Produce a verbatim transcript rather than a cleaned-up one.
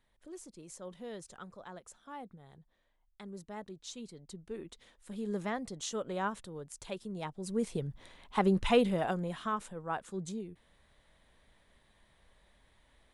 Felicity sold hers to Uncle Alec's hired man, and was badly cheated to boot, for he levanted shortly afterwards, taking the apples with him, having paid her only half her rightful due.